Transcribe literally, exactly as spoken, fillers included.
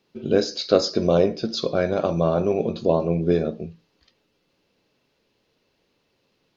lässt das Gemeinte zu einer Ermahnung und Warnung werden.